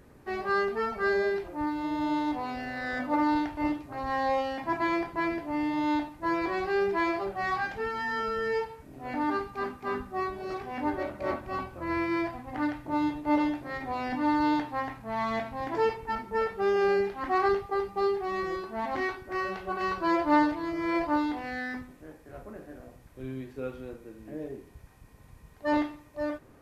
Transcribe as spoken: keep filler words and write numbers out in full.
Uy, se la entendí.